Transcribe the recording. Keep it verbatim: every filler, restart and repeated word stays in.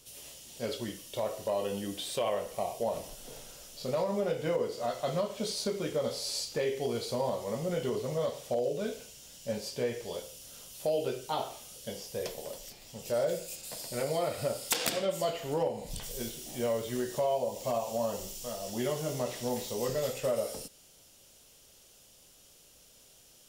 as we talked about and you saw in part one. So now what I'm going to do is, I, I'm not just simply going to staple this on. What I'm going to do is I'm going to fold it and staple it. Fold it up and staple it. Okay? And I want to, I don't have much room. As, you know, as you recall on part one, uh, we don't have much room, so we're going to try to